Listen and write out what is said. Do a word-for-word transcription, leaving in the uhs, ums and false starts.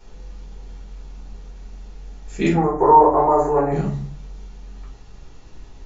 фильмы про амазонию